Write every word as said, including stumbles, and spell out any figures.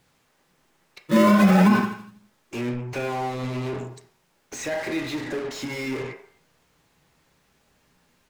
Então, você acredita que